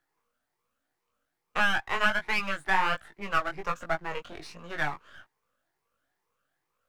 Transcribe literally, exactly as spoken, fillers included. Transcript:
Uh, another thing is that, you know, when he talks about medication, you know,